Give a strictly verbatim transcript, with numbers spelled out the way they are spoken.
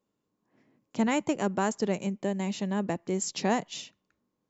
can I take a bus to the International Baptist Church